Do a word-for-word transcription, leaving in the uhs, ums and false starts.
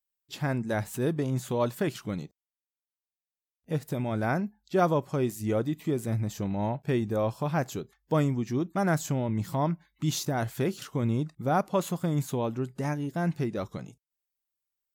چند لحظه به این سوال فکر کنید. احتمالاً جوابهای زیادی توی ذهن شما پیدا خواهد شد. با این وجود من از شما میخوام بیشتر فکر کنید و پاسخ این سوال رو دقیقاً پیدا کنید.